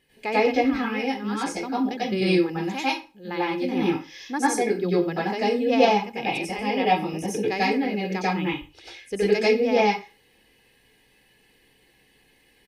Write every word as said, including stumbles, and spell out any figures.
Cái tránh thai á, nó sẽ có một cái điều mà nó khác là như thế nào? Nó sẽ được dùng và nó cấy dưới da. Các bạn sẽ thấy là đa phần người ta sẽ được cấy lên bên trong này, sẽ được cấy dưới da.